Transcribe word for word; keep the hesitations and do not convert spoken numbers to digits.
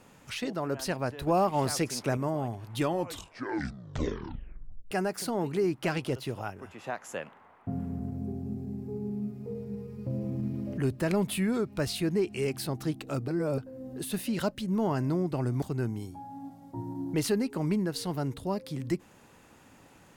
dans l'observatoire en s'exclamant « diantre » qu'un accent anglais caricatural. Le talentueux, passionné et excentrique Hubble se fit rapidement un nom dans le monde de l'astronomie. Mais ce n'est qu'en mille neuf cent vingt-trois qu'il découvre